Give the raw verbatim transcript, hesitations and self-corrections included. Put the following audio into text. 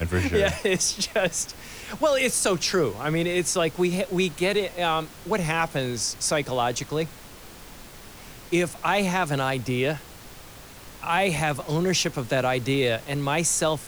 For sure. Yeah, it's just, well, it's so true. I mean, it's like we we get it. Um, what happens psychologically? If I have an idea, I have ownership of that idea, and my self